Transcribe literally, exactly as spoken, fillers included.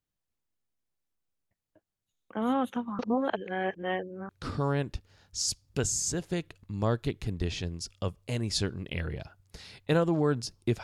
اه طبعا. هو ال- ال- current specific market conditions of any certain area. In other words, if